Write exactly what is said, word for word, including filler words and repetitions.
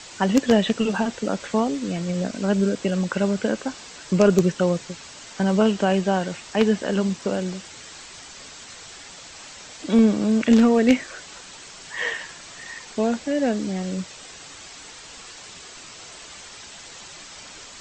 على فكرة شكله حتى الأطفال يعني لغاية دلوقتي لما الكهرباء تقطع برضه بيصوتوا. أنا برضه عايزة أعرف، عايزة أسألهم السؤال ده. م- م، اللي هو ليه. هو فعلا يعني.